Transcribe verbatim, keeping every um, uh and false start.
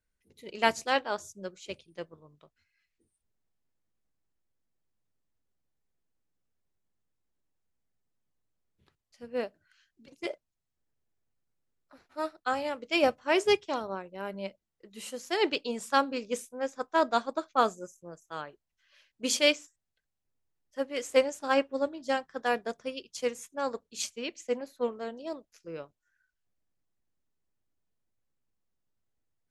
Bütün ilaçlar da aslında bu şekilde bulundu. Tabii. Bir de ha, aynen bir de yapay zeka var. Yani düşünsene bir insan bilgisine hatta daha da fazlasına sahip. Bir şey tabii senin sahip olamayacağın kadar datayı içerisine alıp işleyip senin sorularını yanıtlıyor.